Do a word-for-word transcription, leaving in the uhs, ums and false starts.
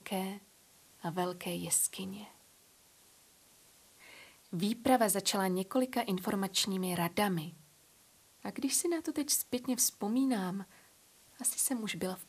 hluboké a velké jeskyně. Výprava začala několika informačními radami. A když si na to teď zpětně vzpomínám, asi jsem už byla v